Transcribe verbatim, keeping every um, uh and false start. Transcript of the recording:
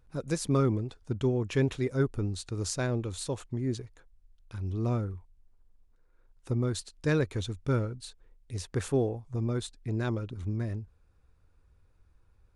At this moment the door gently opens to the sound of soft music, and lo! the most delicate of birds is before the most enamoured of men.